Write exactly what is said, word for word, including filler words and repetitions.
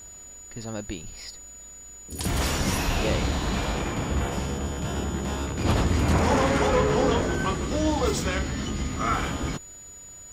Because I'm a beast. Yay. Hold on, hold on, I'm almost there. Ah.